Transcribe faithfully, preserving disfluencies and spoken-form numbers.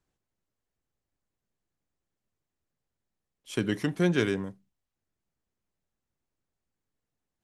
Şey, döküm tencereyi mi?